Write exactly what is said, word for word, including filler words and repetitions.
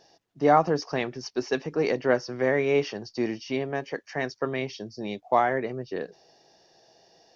The authors claim to specifically address variations due to geometric transformations in the acquired images.